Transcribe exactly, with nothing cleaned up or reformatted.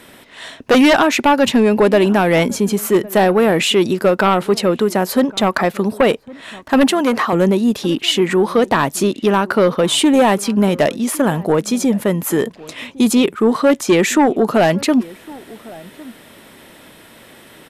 北约二十八个成员国的领导人星期四在威尔士一个高尔夫球度假村召开峰会，他们重点讨论的议题是如何打击伊拉克和叙利亚境内的伊斯兰国激进分子，以及如何结束乌克兰政府